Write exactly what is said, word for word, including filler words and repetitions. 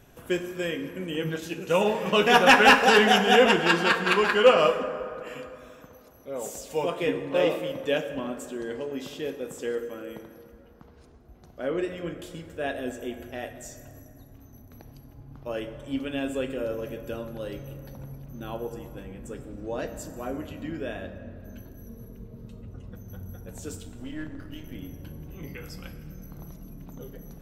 Fifth thing in the images. Don't look at the fifth thing in the images if you look it up. Oh, fuck fucking knifey death monster. Holy shit, that's terrifying. Why would anyone keep that as a pet? Like, even as like a like a dumb like novelty thing. It's like, what? Why would you do that? That's just weird and creepy. You can go this way. Okay.